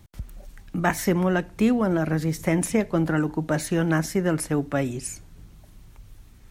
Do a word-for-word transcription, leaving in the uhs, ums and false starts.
Va ser molt actiu en la resistència contra l'ocupació nazi del seu país.